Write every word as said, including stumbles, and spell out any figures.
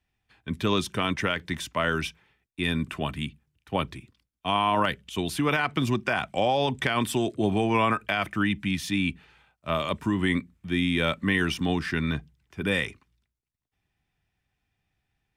until his contract expires in twenty twenty. All right, so we'll see what happens with that. All of council will vote on it after E P C uh, approving the uh, mayor's motion today.